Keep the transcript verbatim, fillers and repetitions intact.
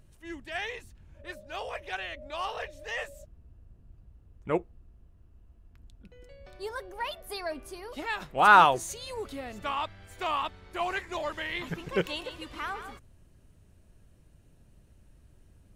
few days? Is no one gonna acknowledge this? Nope. You look great, Zero Two. Yeah. Wow. It's good to see you again. Stop! Stop! Don't ignore me. I think I gained a few pounds.